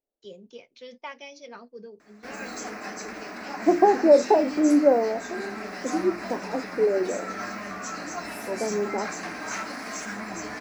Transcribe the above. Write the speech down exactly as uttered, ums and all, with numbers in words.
点点，就是大概是老虎的五分之二次方就可以掉。这也太精准了，我真是傻死了，我感觉傻死。